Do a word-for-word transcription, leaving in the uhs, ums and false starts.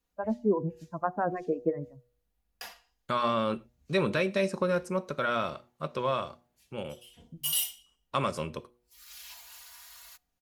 新しいお店探さなきゃいけないじゃん。ああ、でも大体そこで集まったから、あとはもう、アマゾンとか。